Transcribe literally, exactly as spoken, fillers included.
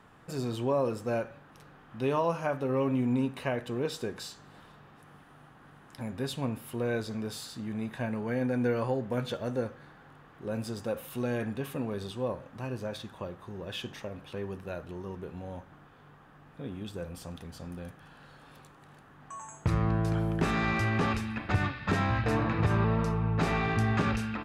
as well is that they all have their own unique characteristics. And this one flares in this unique kind of way, and then there are a whole bunch of other lenses that flare in different ways as well. That is actually quite cool. I should try and play with that a little bit more. I'm gonna use that in something someday.